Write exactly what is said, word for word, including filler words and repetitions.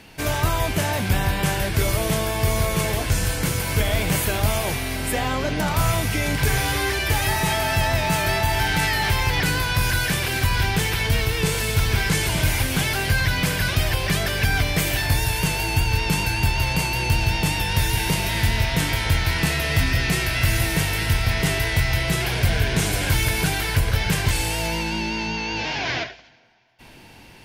Long time ago, they had so down and longing